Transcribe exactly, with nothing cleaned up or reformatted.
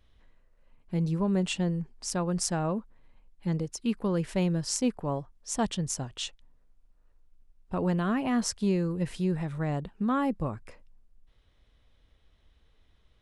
And you will mention so-and-so and its equally famous sequel, such and such. But when I ask you if you have read my book,